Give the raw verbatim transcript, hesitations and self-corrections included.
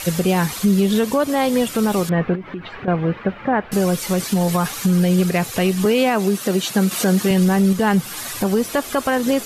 ноября. Ежегодная международная туристическая выставка открылась восьмого ноября в Тайбэе в выставочном центре Наньган. Выставка продлится